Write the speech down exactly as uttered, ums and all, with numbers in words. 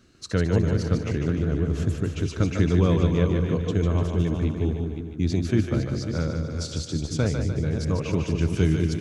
what's going on in this country. You know, we're the fifth richest country in the world, and yet we've got two and a half million people using food banks. Uh, it's just insane. You know, it's not a shortage of food. It's